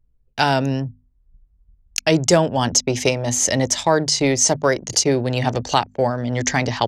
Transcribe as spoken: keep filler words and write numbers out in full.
um, I don't want to be famous, and it's hard to separate the two when you have a platform and you're trying to help